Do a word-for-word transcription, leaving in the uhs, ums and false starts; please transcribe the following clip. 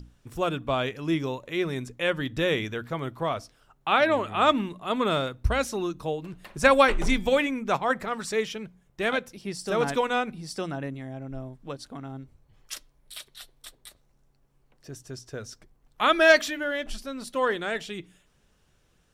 flooded by illegal aliens every day. They're coming across. I don't. Mm. I'm. I'm gonna press a little Colton. Is that why? Is he avoiding the hard conversation? Damn it! Uh, he's still. Is that not, what's going on? He's still not in here. I don't know what's going on. Tisk tisk tisk. I'm actually very interested in the story, and I actually